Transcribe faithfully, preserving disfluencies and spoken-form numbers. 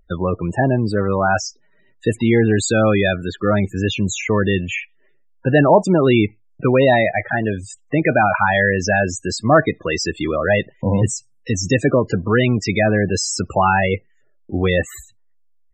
of locum tenens over the last fifty years or so. You have this growing physicians shortage. But then ultimately, the way I, I kind of think about hire is as this marketplace, if you will, right? Mm-hmm. It's it's difficult to bring together the supply with